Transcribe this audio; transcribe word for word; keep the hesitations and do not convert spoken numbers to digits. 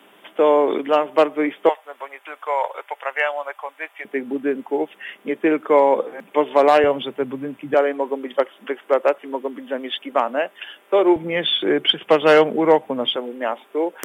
to dla nas bardzo istotne, bo nie tylko poprawiają one kondycję tych budynków, nie tylko pozwalają, że te budynki dalej mogą być w eksploatacji, mogą być zamieszkiwane, to również przysparzają uroku naszemu miastu.